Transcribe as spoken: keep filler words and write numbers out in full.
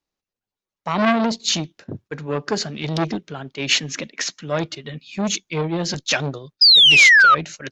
Palm oil is cheap, but workers on illegal plantations get exploited and huge areas of jungle get destroyed for